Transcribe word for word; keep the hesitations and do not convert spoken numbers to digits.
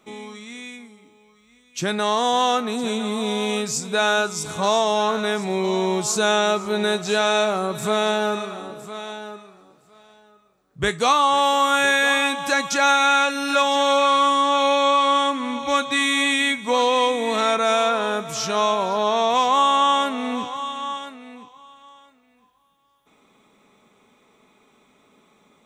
چنانیست از خان موسی بن جعفر به گاه تکلم بودی گوهر افشان